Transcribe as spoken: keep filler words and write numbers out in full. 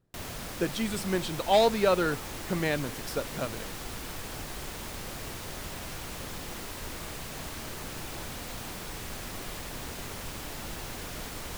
that Jesus mentioned all the other commandments except coveting.